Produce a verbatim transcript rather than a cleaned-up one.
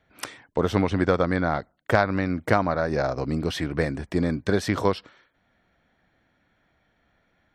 Por eso hemos invitado también a Carmen Cámara y a Domingo Sirvent. Tienen tres hijos